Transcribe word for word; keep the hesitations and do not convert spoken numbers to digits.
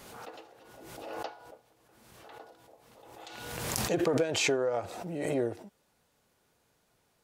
It prevents your, uh, your